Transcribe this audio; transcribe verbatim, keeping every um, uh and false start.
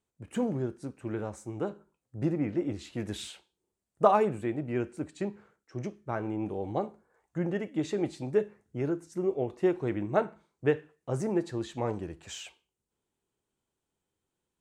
Bütün bu yaratıcılık türleri aslında birbiriyle ilişkilidir. Daha iyi düzeyli bir yaratıcılık için çocuk benliğinde olman, gündelik yaşam içinde yaratıcılığını ortaya koyabilmen ve azimle çalışman gerekir.